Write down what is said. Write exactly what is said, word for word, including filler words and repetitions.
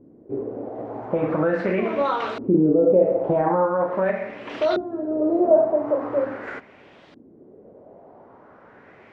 Hey Felicity, can you look at camera real quick?